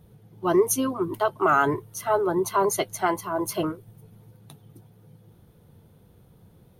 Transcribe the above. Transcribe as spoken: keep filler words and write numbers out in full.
搵朝唔得晚，餐搵餐食餐餐清